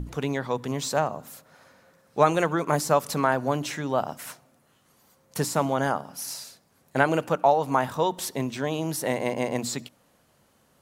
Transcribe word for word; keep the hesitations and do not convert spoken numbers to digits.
putting your hope in yourself. Well, I'm going to root myself to my one true love, to someone else. And I'm going to put all of my hopes and dreams and, and, and security